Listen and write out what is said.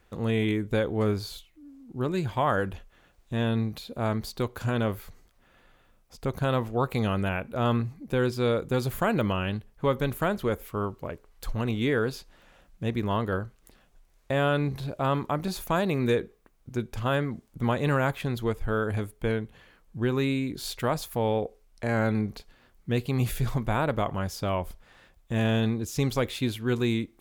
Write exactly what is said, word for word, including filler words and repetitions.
that was really hard, and I'm still kind of still kind of working on that. Um, there's a there's a friend of mine who I've been friends with for like twenty years, maybe longer, and um, I'm just finding that the time my interactions with her have been really stressful and making me feel bad about myself. And it seems like she's really